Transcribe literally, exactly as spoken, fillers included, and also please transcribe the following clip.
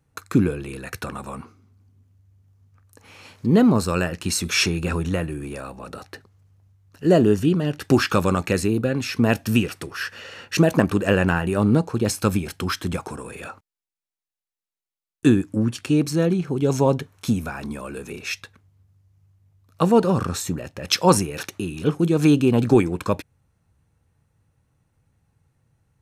külön lélektana van. Nem az a lelki szüksége, hogy lelője a vadat. Lelövi, mert puska van a kezében, s mert virtus, s mert nem tud ellenállni annak, hogy ezt a virtust gyakorolja. Ő úgy képzeli, hogy a vad kívánja a lövést. A vad arra született, s azért él, hogy a végén egy golyót kapjon.